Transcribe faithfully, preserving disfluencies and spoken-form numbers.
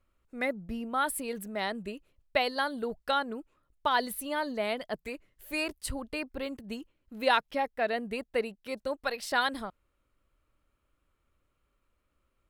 ਮੈਂ ਬੀਮਾ ਸੇਲਜ਼ਮੈਨ ਦੇ ਪਹਿਲਾਂ ਲੋਕਾਂ ਨੂੰ ਪਾਲਿਸੀਆਂ ਲੈਣ ਅਤੇ ਫਿਰ ਛੋਟੇ ਪ੍ਰਿੰਟ ਦੀ ਵਿਆਖਿਆ ਕਰਨ ਦੇ ਤਰੀਕੇ ਤੋਂ ਪਰੇਸ਼ਾਨ ਹਾਂ।